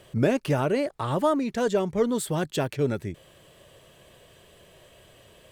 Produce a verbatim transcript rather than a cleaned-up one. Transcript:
મેં ક્યારેય આવા મીઠા જામફળનો સ્વાદ ચાખ્યો નથી!